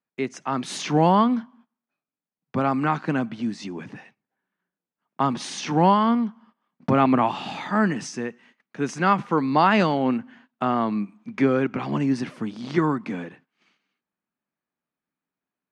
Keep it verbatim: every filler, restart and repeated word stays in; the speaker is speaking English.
It's, I'm strong, but I'm not going to abuse you with it. I'm strong, but I'm going to harness it because it's not for my own um, good, but I want to use it for your good.